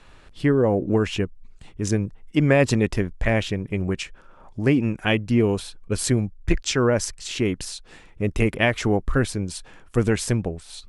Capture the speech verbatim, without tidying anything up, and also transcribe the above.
Hero worship is an imaginative passion in which latent ideals assume picturesque shapes and take actual persons for their symbols.